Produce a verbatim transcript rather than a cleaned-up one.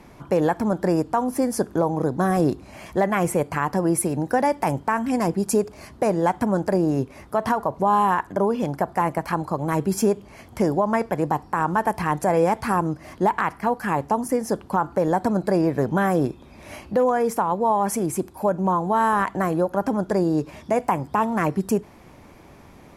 เป็นรัฐมนตรีต้องสิ้นสุดลงหรือไม่และนายเศรษฐาทวีสินก็ได้แต่งตั้งให้นายพิชิตเป็นรัฐมนตรีก็เท่ากับว่ารู้เห็นกับการกระทำของนายพิชิตถือว่าไม่ปฏิบัติตามมาตรฐานจริยธรรมและอาจเข้าข่ายต้องสิ้นสุดความเป็นรัฐมนตรีหรือไม่โดยสวสี่สิบคนมองว่านายกรัฐมนตรีได้แต่งตั้งนายพิชิต